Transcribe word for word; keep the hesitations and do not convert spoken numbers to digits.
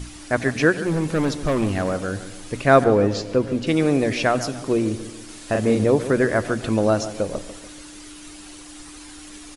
After jerking him from his pony, however, the cowboys, though continuing their shouts of glee, had made no further effort to molest Philip.